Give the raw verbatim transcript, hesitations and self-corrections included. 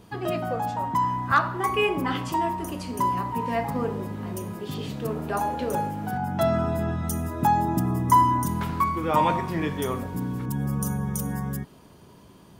Behave করছো? আপনাকে না চেনার তো কিছু নেই, আপনি তো এখন মানে বিশিষ্ট ডক্টর। আমাকে চিনে দিও না।